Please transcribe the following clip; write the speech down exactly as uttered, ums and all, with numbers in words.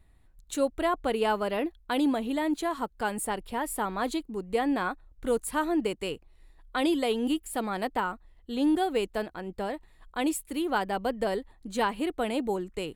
चोप्रा पर्यावरण आणि महिलांच्या हक्कांसारख्या सामाजिक मुद्द्यांना प्रोत्साहन देते आणि लैंगिक समानता, लिंग वेतन अंतर आणि स्त्रीवादाबद्दल जाहीरपणे बोलते.